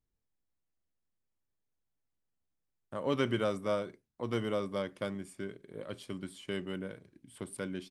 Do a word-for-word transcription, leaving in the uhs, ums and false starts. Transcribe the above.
Ha, o da biraz daha o da biraz daha kendisi e, açıldı, şey böyle sosyalleşti.